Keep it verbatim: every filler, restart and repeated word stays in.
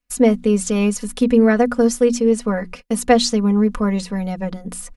Smith these days was keeping rather closely to his work, especially when reporters were in evidence.